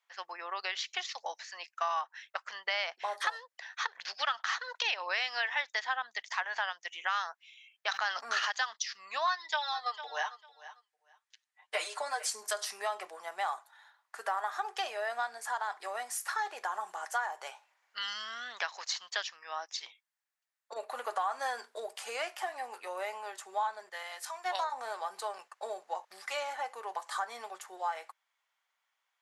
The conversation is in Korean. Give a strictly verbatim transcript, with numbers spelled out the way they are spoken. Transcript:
그래서 뭐 여러 개를 시킬 수가 없으니까. 야 근데 한, 한 누구랑 함께 여행을 할 때 사람들이 다른 사람들이랑 약간 응. 가장 중요한 점은 뭐야? 뭐야? 야 이거는 진짜 중요한 게 뭐냐면 그 나랑 함께 여행하는 사람 여행 스타일이 나랑 맞아야 돼. 음, 야 그거 진짜 중요하지. 어, 그러니까 나는 어, 계획형 여행을 좋아하는데 상대방은 어. 완전 어, 막 무계획으로 막 다니는 걸 좋아해.